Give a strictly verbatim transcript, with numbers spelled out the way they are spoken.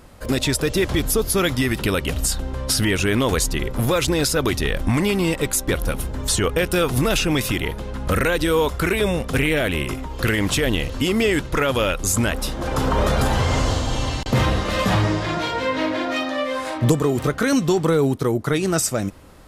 На частоте пятьсот сорок девять килогерц. Свежие новости, важные события, мнения экспертов. Все это в нашем эфире. Радио Крым Реалии. Крымчане имеют право знать. Доброе утро, Крым. Доброе утро, Украина. С вами